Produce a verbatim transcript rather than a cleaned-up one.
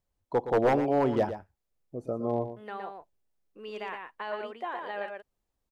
Cocobongo y ya. O sea, no. No, mira, ahorita la verdad